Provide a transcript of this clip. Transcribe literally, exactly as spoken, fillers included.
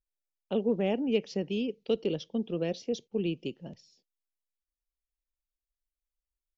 El govern hi accedí tot i les controvèrsies polítiques.